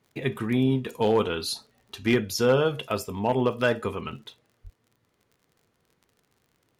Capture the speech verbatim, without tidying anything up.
They agreed orders, to be observed as the model of their government.